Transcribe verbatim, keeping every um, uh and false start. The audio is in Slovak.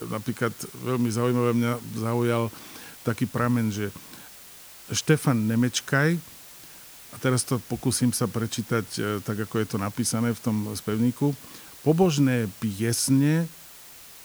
Napríklad veľmi zaujímavé mňa zaujal taký prameň, že Štefan Nemečkaj, a teraz to pokúsim sa prečítať tak, ako je to napísané v tom spevníku, pobožné piesne